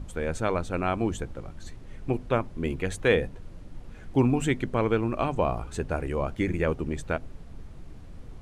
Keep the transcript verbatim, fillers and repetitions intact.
ja salasanaa muistettavaksi. Mutta minkäs teet? Kun musiikkipalvelun avaa, se tarjoaa kirjautumista